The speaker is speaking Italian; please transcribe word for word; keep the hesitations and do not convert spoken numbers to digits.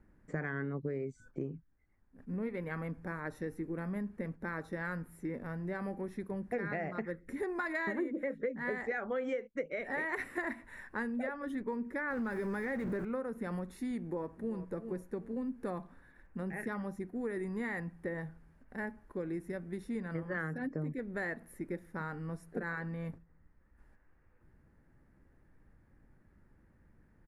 saranno questi. Noi veniamo in pace, sicuramente in pace, anzi andiamoci con E beh, calma perché magari anche perché eh, siamo io e te. eh, andiamoci con calma che magari per loro siamo cibo, appunto, a questo punto non Eh, siamo sicure di niente. Eccoli, si avvicinano, ma senti esatto. che versi che fanno, strani.